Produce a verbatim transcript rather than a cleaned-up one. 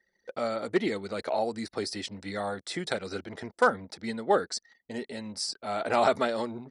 uh, a video with like all of these PlayStation V R two titles that have been confirmed to be in the works, and it, and uh, and I'll have my own